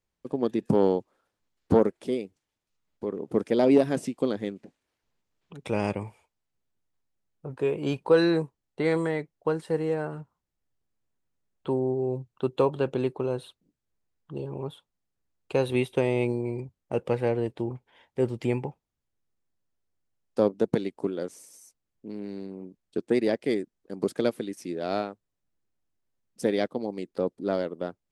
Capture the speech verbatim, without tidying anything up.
Como tipo, ¿por qué? ¿Por, por qué la vida es así con la gente? Claro. Ok, ¿y cuál, dígame, cuál sería tu, tu top de películas, digamos, que has visto en al pasar de tu, de tu tiempo? Top de películas. Mm, yo te diría que En busca de la felicidad sería como mi top, la verdad.